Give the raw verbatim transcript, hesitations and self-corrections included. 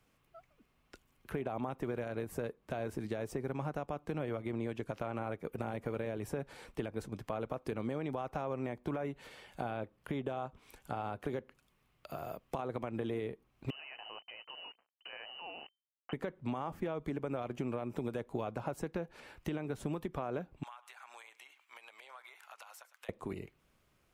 ක්‍රීඩා අමාත්‍යවරයා ලෙස දයාසිරි ජයසේකර මහතා පත් වෙනවා. ඒ වගේම නියෝජ්‍ය කතානායක නායකවරයා ලෙස තිලක සුමතිපාල පත් වෙනවා. මෙවැනි වාතාවරණයක් තුලයි ක්‍රීඩා ක්‍රිකට් පාලක මණ්ඩලයේ ක්‍රිකට් මාෆියාව පිළිබඳ අර්ජුන රන්තුංග දැක්වූ අදහසට තිලංග සුමතිපාල මාධ්‍ය හමුවේදී මෙන්න මේ වගේ අදහසක් දැක්වුවේ.